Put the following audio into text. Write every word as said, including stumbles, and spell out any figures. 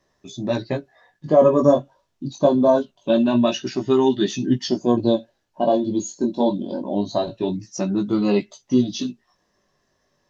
derken bir de arabada iki tane daha benden başka şoför olduğu için üç şoförde herhangi bir sıkıntı olmuyor. Yani on saat yol gitsen de dönerek gittiğin için